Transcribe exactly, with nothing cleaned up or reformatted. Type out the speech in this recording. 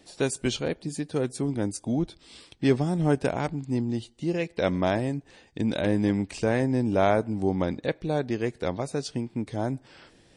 Das beschreibt die Situation ganz gut. Wir waren heute Abend nämlich direkt am Main in einem kleinen Laden, wo man Äppler direkt am Wasser trinken kann.